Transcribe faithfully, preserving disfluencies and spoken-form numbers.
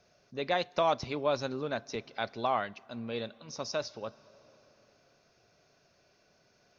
The guy thought he was a lunatic at large and made an unsuccessful attempt.